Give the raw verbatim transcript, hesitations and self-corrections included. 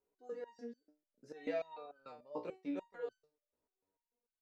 podría ser, sería otro estilo, pero